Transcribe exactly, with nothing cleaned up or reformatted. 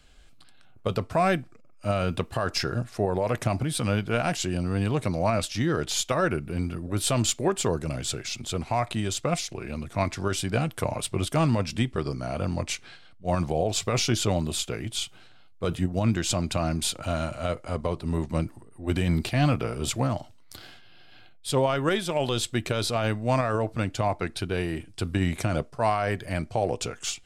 But the Pride uh, departure for a lot of companies, and it actually, and when you look in the last year, it started in, with some sports organizations, and hockey especially, and the controversy that caused. But it's gone much deeper than that and much more involved, especially so in the States. But you wonder sometimes uh, about the movement within Canada as well. So I raise all this because I want our opening topic today to be kind of pride and politics.